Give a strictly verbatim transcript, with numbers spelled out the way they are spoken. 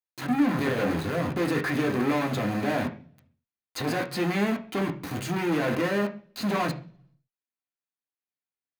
상영돼야죠. 근데 이제 그게 놀라운 점인데 제작진이 좀 부주의하게 신정한